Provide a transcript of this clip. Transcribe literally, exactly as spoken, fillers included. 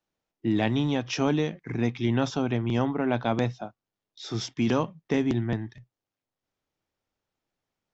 la Niña Chole reclinó sobre mi hombro la cabeza, suspiró débilmente: